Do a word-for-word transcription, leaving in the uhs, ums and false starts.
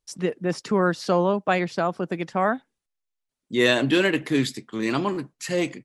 th- this tour solo by yourself with the guitar? Yeah, I'm doing it acoustically, and I'm going to take a